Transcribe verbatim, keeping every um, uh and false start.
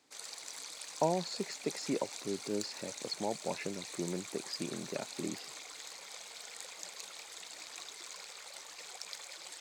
All six taxi operators have a small portion of premium taxi in their fleet.